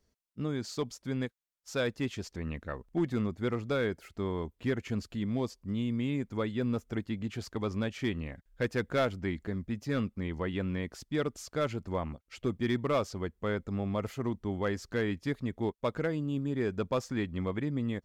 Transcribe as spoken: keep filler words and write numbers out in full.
но и собственных соотечественников. Путин утверждает, что Керченский мост не имеет военно-стратегического значения, хотя каждый компетентный военный эксперт скажет вам, что перебрасывать по этому маршруту войска и технику, по крайней мере до последнего времени,